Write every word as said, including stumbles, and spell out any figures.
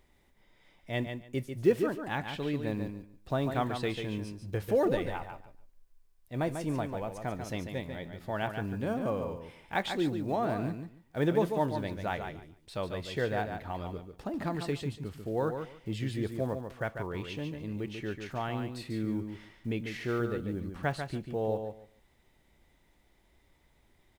And, and it's, it's different, different actually than, than playing conversations before they happen. It might seem like, well, that's kind of the same thing, right? Before and after. No. Actually, one, I mean, they're both forms of anxiety, so they share that in common. But playing conversations before is usually a form of preparation in which you're trying to make sure that you impress people